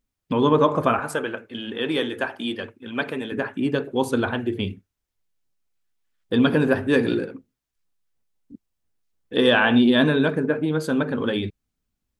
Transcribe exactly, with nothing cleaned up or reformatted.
الموضوع بيتوقف على حسب ال- الاريا اللي تحت ايدك، المكن اللي تحت ايدك واصل لحد فين. المكن اللي تحت ايدك، يعني انا المكن اللي تحت ايدي مثلا مكن قليل،